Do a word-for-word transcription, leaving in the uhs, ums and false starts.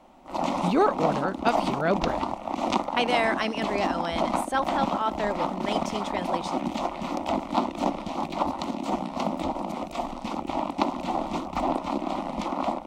Your order of hero bread. Hi there, I'm Andrea Owen, self-help author with nineteen translations.